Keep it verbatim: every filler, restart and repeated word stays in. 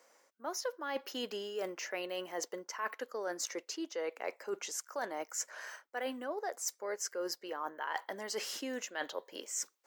Most of my P D and training has been tactical and strategic at coaches' clinics, but I know that sports goes beyond that, and there's a huge mental piece.